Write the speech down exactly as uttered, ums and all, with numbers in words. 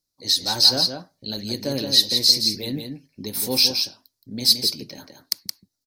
Es basa en la dieta de l'espècie vivent de fossa més petita.